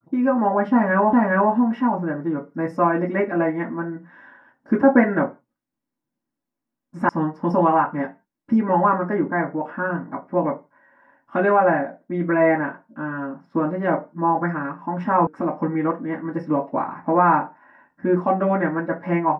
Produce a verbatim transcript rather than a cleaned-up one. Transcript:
พี่ก็มองว่าใช่นะว่าใช่นะว่าห้องเช่าส่วนใหญ่มันจะอยู่ในซอยเล็กๆอะไรเงี้ยมันคือถ้าเป็นแบบสถานขนส่งหลักๆเนี่ยพี่มองว่ามันก็อยู่ใกล้กับพวกห้างกับพวกแบบเขาเรียกว่าอะไรมีแบรนด์อ่ะอ่าส่วนที่จะมองไปหาห้องเช่าสำหรับคนมีรถเนี่ยมันจะสะดวกกว่าเพราะว่าคือคอนโดเนี่ยมันจะแพงออก